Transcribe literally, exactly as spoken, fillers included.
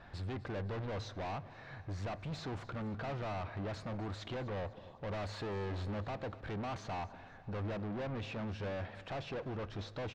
zwykle doniosła, z zapisów kronikarza jasnogórskiego oraz z notatek prymasa dowiadujemy się, że w czasie uroczystości